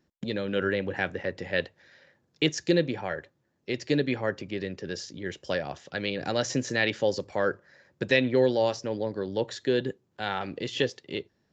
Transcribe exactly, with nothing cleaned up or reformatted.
you know, Notre Dame would have the head-to-head. It's going to be hard. It's going to be hard to get into this year's playoff. I mean, unless Cincinnati falls apart, but then your loss no longer looks good. Um, it's just it,